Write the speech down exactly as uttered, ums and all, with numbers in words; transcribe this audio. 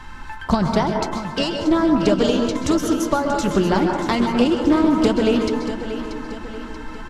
Contact eight nine eight eight two six five nine nine and eight nine eight eight